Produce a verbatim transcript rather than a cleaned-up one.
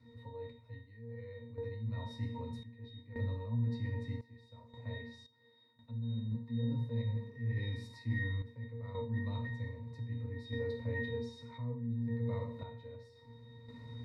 fully a year with an email sequence because you've given them an opportunity to self-pace. And then the other thing is to think about remarketing to people who see those pages. How do you think about that, Jess?